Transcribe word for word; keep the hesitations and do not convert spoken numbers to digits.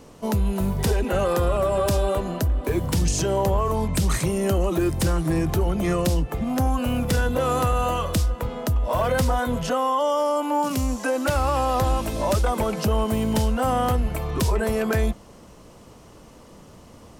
دلم به گوشه ها رو تو خیال ته دنیا موندنم. آره من جا موندنم. آدم ها جا میمونن دوره می